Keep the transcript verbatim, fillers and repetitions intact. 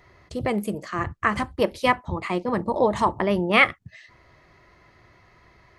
ที่เป็นสินค้าอ่ะถ้าเปรียบเทียบของไทยก็เหมือนพวกโอท็อปอะไรอย่างเงี้ย